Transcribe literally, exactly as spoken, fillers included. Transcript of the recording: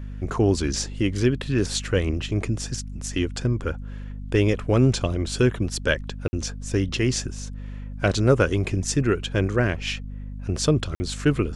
causes, he exhibited a strange inconsistency of temper, being at one time circumspect and sagacious, at another inconsiderate and rash, and sometimes frivolous.